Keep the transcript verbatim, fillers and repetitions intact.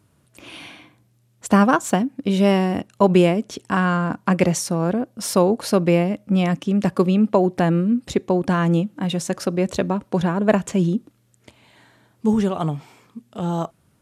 Stává se, že oběť a agresor jsou k sobě nějakým takovým poutem připoutáni a že se k sobě třeba pořád vracejí? Bohužel ano.